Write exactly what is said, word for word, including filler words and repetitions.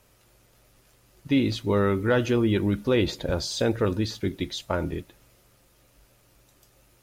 These were gradually replaced as Central District expanded.